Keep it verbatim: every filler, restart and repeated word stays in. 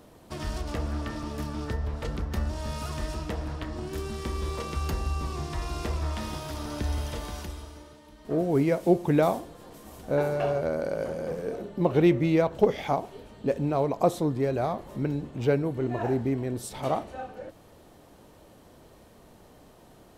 وهي أكلة مغربية قحة، لأنه الأصل ديالها من الجنوب المغربي من الصحراء.